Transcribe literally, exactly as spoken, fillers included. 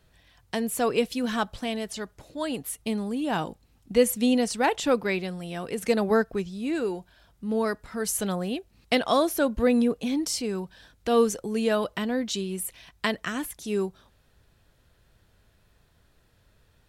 And so if you have planets or points in Leo, this Venus retrograde in Leo is going to work with you more personally and also bring you into those Leo energies and ask you,